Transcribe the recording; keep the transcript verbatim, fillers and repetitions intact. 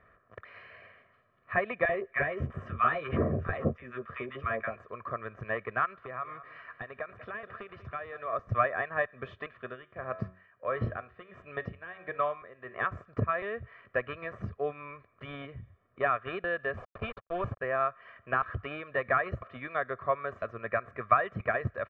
Heiliger Geist zwei heißt diese Predigt mal ganz unkonventionell genannt. Wir haben eine ganz kleine Predigtreihe nur aus zwei Einheiten bestehend. Friederike hat euch an Pfingsten mit hineingenommen in den ersten Teil. Da ging es um die ja, Rede des Petrus, der nachdem der Geist auf die Jünger gekommen ist, also eine ganz gewaltige Geisterfüllung